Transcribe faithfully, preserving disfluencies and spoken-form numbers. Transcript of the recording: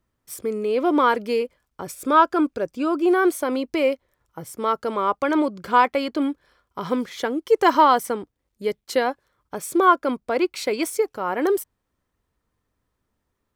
अस्मिन्नेव मार्गे अस्माकं प्रतियोगिनां समीपे अस्माकम् आपणम् उद्घाटयितुम् अहं शङ्कितः आसम्, यच्च अस्माकं परिक्षयस्य कारणं स्यात्।